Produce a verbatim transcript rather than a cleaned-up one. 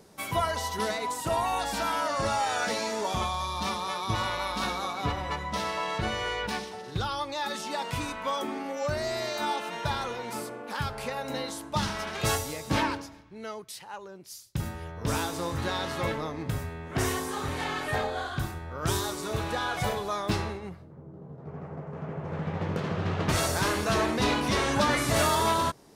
First-rate sorcerer you are. Long as you keep them way off balance, how can they spot you got no talents? Razzle-dazzle them, razzle-dazzle them, razzle-dazzle them, and they'll make you a star.